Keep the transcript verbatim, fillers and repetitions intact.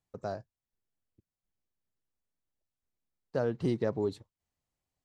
पता है। चल ठीक है, पूछ।